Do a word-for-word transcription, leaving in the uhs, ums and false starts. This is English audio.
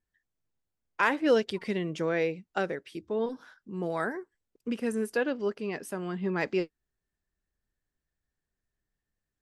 I feel like you could enjoy other people more, because instead of looking at someone who might be